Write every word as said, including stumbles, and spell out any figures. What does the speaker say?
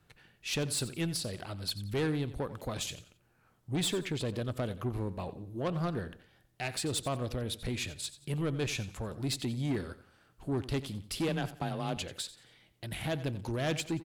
shed some insight on this very important question. Researchers identified a group of about one hundred axial spondyloarthritis patients in remission for at least a year who were taking T N F biologics and had them gradually